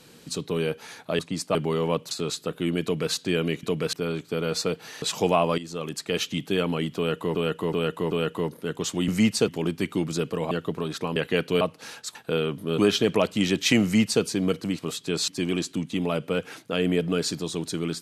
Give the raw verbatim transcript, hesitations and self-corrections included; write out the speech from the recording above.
co to je. A jaký stát bojovat s, s takovými to bestiemi, to bestie, které se schovávají za lidské štíty a mají to jako, to jako, to jako, to jako, jako svoji více politiku, protože pro, jako pro islám, jaké to je. Skutečně platí, že čím více mrtvých prostě civilistů, tím lépe a jim jedno, jestli to jsou civilisté